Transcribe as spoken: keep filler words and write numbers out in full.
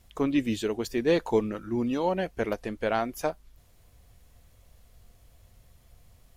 Condivisero queste idee con l'Unione per la Temperanza